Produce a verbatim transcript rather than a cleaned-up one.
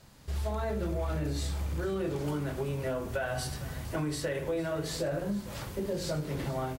Five to one is really the one that we know best, and we say, well, you know, it's seven. It does something kind of like